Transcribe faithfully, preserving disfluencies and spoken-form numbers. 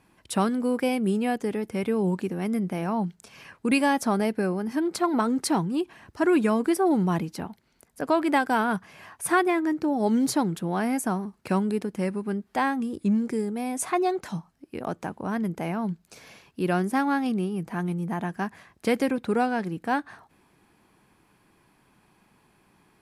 전국의 미녀들을 데려오기도 했는데요. 우리가 전에 배운 흥청망청이 바로 여기서 온 말이죠. 거기다가 사냥은 또 엄청 좋아해서 경기도 대부분 땅이 임금의 사냥터였다고 하는데요. 이런 상황이니 당연히 나라가 제대로 돌아가기가